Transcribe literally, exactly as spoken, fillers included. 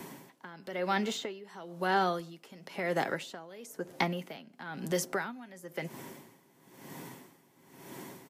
Um, but I wanted to show you how well you can pair that Rochelle lace with anything. Um, this brown one is a vintage.